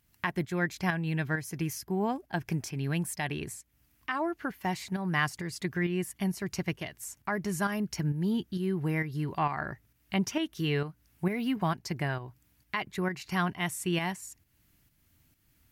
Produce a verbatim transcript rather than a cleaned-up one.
at the Georgetown University School of Continuing Studies. Our professional master's degrees and certificates are designed to meet you where you are and take you where you want to go. At Georgetown S C S,